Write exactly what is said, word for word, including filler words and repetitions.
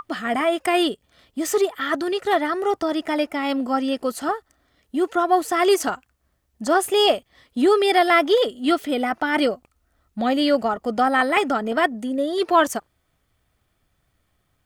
भाडा एकाइ यसरी आधुनिक र राम्रो तरिकाले कायम गरिएको छ, यो प्रभावशाली छ, जसले यो मेरा लागि यो फेला पाऱ्यो। मैले यो घरको दलाललाई धन्यवाद दिनैपर्छ।